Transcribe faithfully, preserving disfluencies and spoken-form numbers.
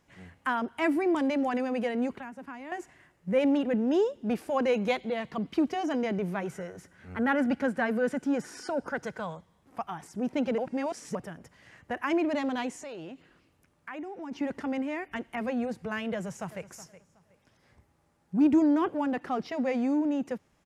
Um, every Monday morning when we get a new class of hires, they meet with me before they get their computers and their devices. Mm. And that is because diversity is so critical for us. We think it is most important. That I meet with them and I say, I don't want you to come in here and ever use blind as a suffix. As a suffix. We do not want a culture where you need to